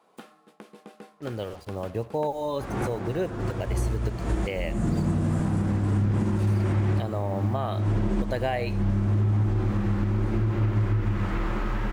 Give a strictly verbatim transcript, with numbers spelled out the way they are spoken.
なんだろう、その旅行をそうグループとかでするときって、あのまあお互い